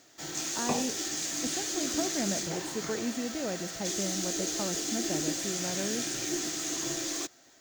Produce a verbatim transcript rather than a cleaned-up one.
I essentially program it, but it's super easy to do. I just type in what they call a snippet, a few letters,